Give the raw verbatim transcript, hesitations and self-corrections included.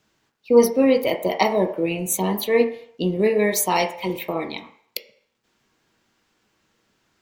He was buried at the Evergreen Cemetery in Riverside, California.